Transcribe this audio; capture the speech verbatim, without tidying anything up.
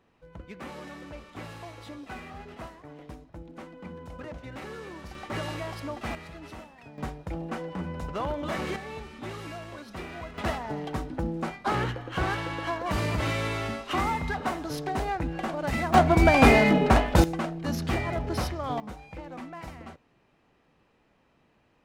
You're gonna make your fortune by and by. But if you lose, don't ask no questions why. The only game you know is do or die. Ah, ah, ah. Hard to understand, what a hell of a man. This cat of the slum had a mind.